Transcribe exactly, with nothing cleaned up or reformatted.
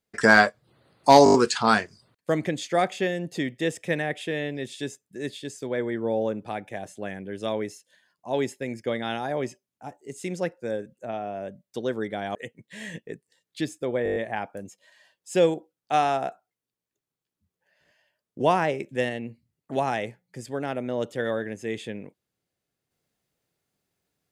that all the time. From construction to disconnection, it's just it's just the way we roll in podcast land. There's always always things going on. I always I, it seems like the uh, delivery guy out. It's just the way it happens. So uh, why then? Why? Because we're not a military organization.